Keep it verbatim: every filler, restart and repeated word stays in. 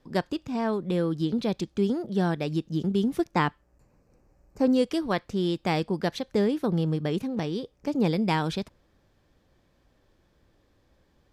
gặp tiếp theo đều diễn ra trực tuyến do đại dịch diễn biến phức tạp. Theo như kế hoạch thì tại cuộc gặp sắp tới vào ngày mười bảy tháng bảy, các nhà lãnh đạo sẽ